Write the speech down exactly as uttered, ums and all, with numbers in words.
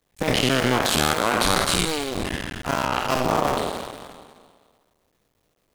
Thank you very much. Now, I want to talk to you uh, about